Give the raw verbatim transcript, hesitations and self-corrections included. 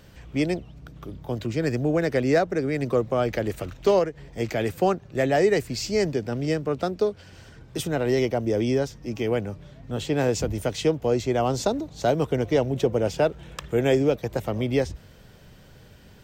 Vienen construcciones de muy buena calidad, pero que vienen incorporadas el calefactor, el calefón, la heladera eficiente también. Por lo tanto, es una realidad que cambia vidas y que, bueno, nos llena de satisfacción poder seguir avanzando. Sabemos que nos queda mucho por hacer, pero no hay duda que estas familias